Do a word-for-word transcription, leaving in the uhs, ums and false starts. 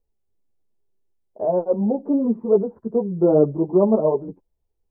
آه، ممكن مش يبقى ديسك توب بروجرامر او